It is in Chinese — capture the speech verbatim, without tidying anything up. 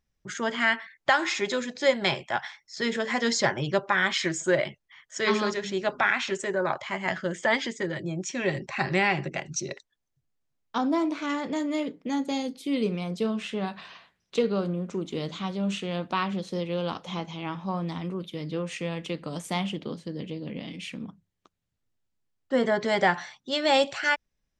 说她当时就是最美的，所以说她就选了一个八十岁，所以说就啊是一个八十岁的老太太和三十岁的年轻人谈恋爱的感觉。哦，那她那那那在剧里面就是这个女主角她就是八十岁的这个老太太，然后男主角就是这个三十多岁的这个人是吗？对的，对的，因为他